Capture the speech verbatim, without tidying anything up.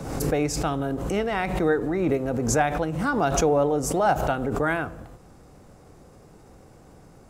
based on an inaccurate reading of exactly how much oil is left underground.